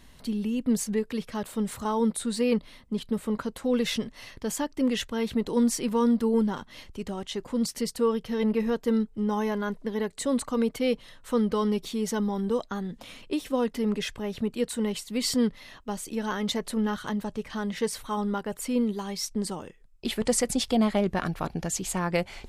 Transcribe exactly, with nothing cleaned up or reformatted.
die Lebenswirklichkeit von Frauen zu sehen, nicht nur von katholischen. Das sagt im Gespräch mit uns Yvonne Dohna. Die deutsche Kunsthistorikerin gehört dem neu ernannten Redaktionskomitee von Donne Chiesa Mondo an. Ich wollte im Gespräch mit ihr zunächst wissen, was ihrer Einschätzung nach ein vatikanisches Frauenmagazin leisten soll. Ich würde das jetzt nicht generell beantworten, dass ich sage,